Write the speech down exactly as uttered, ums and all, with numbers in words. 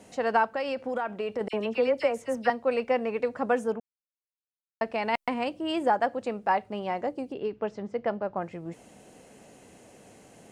शरद, आपका ये पूरा अपडेट देने के लिए। तो एक्सिस बैंक को लेकर नेगेटिव खबर जरूर, कहना है कि ज़्यादा कुछ इम्पैक्ट नहीं आएगा क्योंकि एक परसेंट से कम का कॉन्ट्रीब्यूशन